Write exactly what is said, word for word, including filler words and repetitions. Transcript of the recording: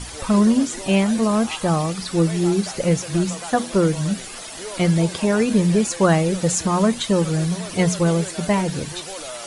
Ponies and large dogs were used as beasts of burden, and they carried in this way the smaller children as well as the baggage.